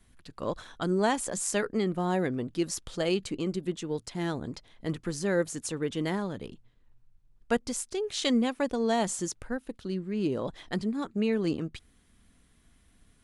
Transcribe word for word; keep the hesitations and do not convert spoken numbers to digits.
unless a certain environment gives play to individual talent and preserves its originality. But distinction, nevertheless, is perfectly real and not merely imputed.